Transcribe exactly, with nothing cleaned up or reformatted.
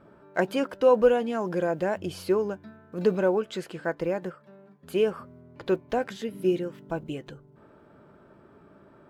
а тех, кто оборонял города и села в добровольческих отрядах, тех, кто также верил в победу.